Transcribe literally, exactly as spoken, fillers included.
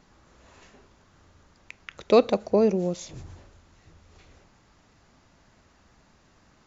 кто такой росс